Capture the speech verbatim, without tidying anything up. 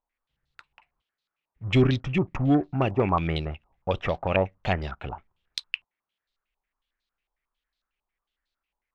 Jorit jotuo ma joma mine ochokore kanyakla.